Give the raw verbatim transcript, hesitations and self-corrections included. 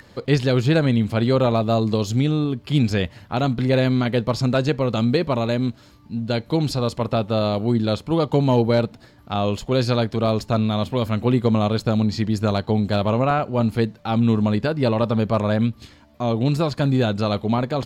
És lleugerament inferior a la del dos mil quinze. Ara ampliarem aquest percentatge, però també parlarem de com s'ha despertat avui l'Espluga, com ha obert els col·legis electorals tant a l'Espluga de Francolí com a la resta de municipis de la Conca de Barberà. Ho han fet amb normalitat i alhora també parlarem alguns dels candidats a la comarca, els